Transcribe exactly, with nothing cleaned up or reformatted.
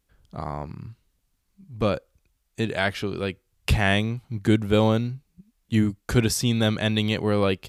Um, but it actually, like, Kang, good villain, you could have seen them ending it where, like,